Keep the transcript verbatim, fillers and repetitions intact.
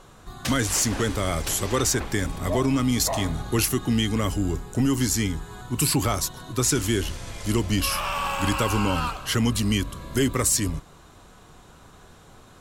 Mais de cinquenta atos, agora setenta, agora um na minha esquina. Hoje foi comigo na rua, com meu vizinho, o do churrasco, o da cerveja. Virou bicho, gritava o nome, chamou de mito, veio pra cima.